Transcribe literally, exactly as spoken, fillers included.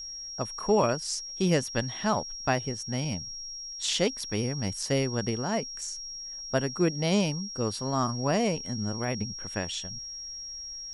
Of course, he has been helped by his name. Shakespeare may say what he likes, but a good name goes a long way in the writing profession.